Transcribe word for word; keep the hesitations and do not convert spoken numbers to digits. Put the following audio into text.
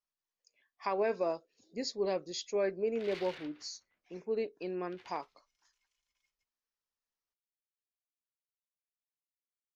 However, this would have destroyed many neighborhoods, including Inman Park.